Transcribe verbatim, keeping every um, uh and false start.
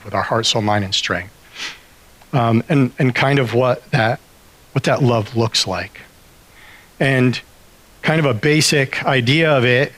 with our heart, soul, mind, and strength. Um, and, and kind of what that, what that love looks like. And kind of a basic idea of it